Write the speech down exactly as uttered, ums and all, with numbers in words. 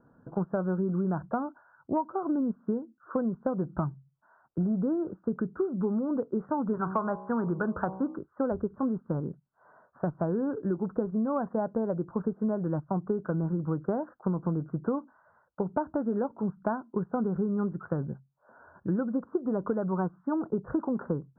Conserverie Louis Martin ou encore Ménissier, fournisseur de pain. L'idée, c'est que tout ce beau monde échange des informations et des bonnes pratiques sur la question du sel. Face à eux, le groupe Casino a fait appel à des professionnels de la santé comme Eric Brucker, qu'on entendait plus tôt, pour partager leurs constats au sein des réunions du club. L'objectif de la collaboration est très concret,